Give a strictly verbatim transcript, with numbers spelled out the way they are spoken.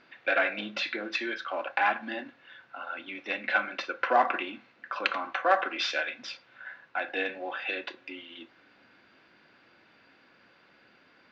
that I need to go to is called Admin. Uh, you then come into the property, click on Property Settings. I then will hit the